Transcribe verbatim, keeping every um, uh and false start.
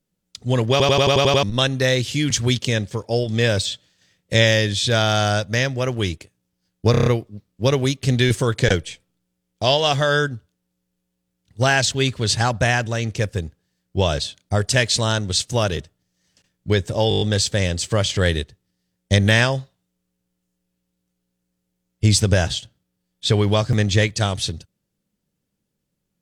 Want to welcome well, well, well, Monday, huge weekend for Ole Miss. As uh, man, what a week! What a what a week can do for a coach. All I heard last week was how bad Lane Kiffin was. Our text line was flooded with Ole Miss fans frustrated, and now he's the best. So we welcome in Jake Thompson.